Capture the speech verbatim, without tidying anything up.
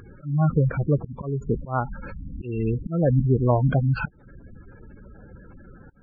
มากเลยครับแล้วผมก็รู้สึกว่าเออเมื่อไหร่มันหยุดร้องกันครับ